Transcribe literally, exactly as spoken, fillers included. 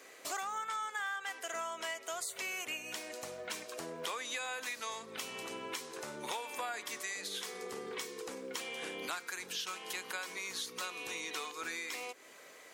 Χρονονάμετρο με το σφύρι, το γυάλινο γοβάκι της, να κρύψω και κανείς να μην το βρει.